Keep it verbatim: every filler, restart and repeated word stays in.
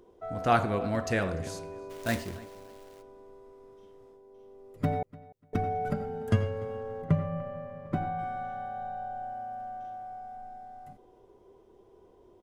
We'll talk about more tailors. Thank you.